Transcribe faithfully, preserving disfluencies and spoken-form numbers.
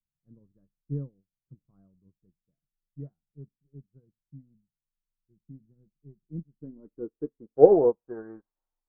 and those guys still compiled those big stats. Yeah, it's it's a huge, it's huge, and it's, it's interesting. Like the sixty-four World Series,